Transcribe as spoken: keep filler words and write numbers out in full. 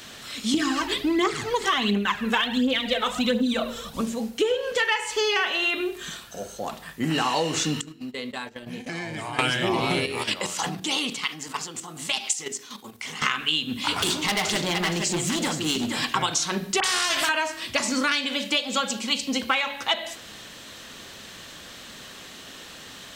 Ja, nach dem Reinmachen waren die Herren ja noch wieder hier. Und wo ging da das her eben? Oh Gott, lauschen tun denn da schon nicht. Nein. Von Geld hatten sie was und vom Wechsels und Kram eben. Ich kann das schon der Mann nicht so wiedergeben. Aber ein Skandal war das, dass ein Reinewicht denken soll, sie kriegten sich bei ihr Köpfen.